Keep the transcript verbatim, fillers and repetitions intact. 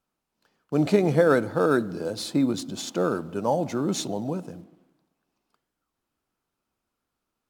When King Herod heard this, he was disturbed, and all Jerusalem with him.